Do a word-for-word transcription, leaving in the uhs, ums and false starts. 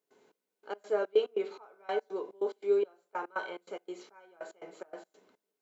A serving with hot rice would both fill your stomach and satisfy your senses.